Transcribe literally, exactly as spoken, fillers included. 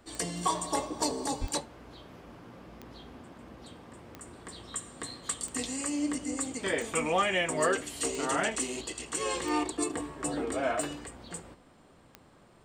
Okay, so the line in works, alright? Get rid of that.